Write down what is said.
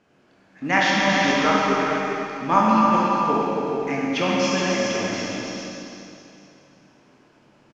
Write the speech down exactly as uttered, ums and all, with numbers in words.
National Geographic, Mommy dot co, and Johnson and Johnson.